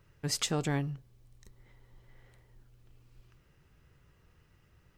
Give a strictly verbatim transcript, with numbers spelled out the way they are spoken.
those children.